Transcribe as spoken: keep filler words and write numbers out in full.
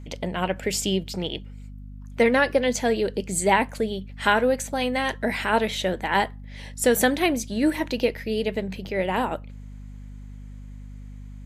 and not a perceived need. They're not going to tell you exactly how to explain that or how to show that. So sometimes you have to get creative and figure it out.